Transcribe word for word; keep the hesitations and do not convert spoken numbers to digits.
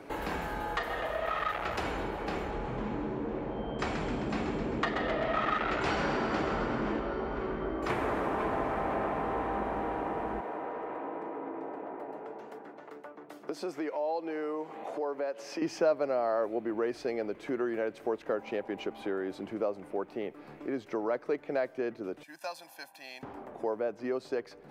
This is the all-new Corvette C seven R. We'll be racing in the Tudor United Sports Car Championship Series in two thousand fourteen. It is directly connected to the two thousand fifteen Corvette Z oh six